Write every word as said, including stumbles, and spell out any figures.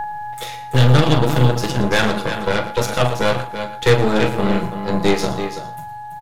In der Mühle befindet sich ein Wärmekraftwerk, das Kraftwerk Teruel von Endesa.